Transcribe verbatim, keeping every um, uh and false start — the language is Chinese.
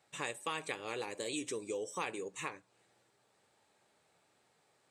派发展而来的一种油画流派。